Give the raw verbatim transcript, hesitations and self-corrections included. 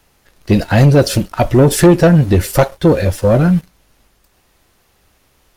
den Einsatz von Upload-Filtern de facto erfordern?